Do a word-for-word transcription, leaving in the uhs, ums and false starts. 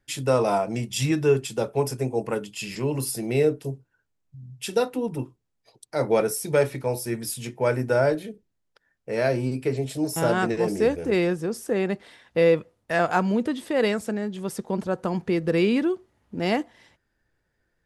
te dá lá medida, te dá quanto você tem que comprar de tijolo, cimento, te dá tudo. Agora, se vai ficar um serviço de qualidade, é aí que a gente não sabe, Ah, né, com amiga? certeza, eu sei, né? É, é, há muita diferença, né, de você contratar um pedreiro, né?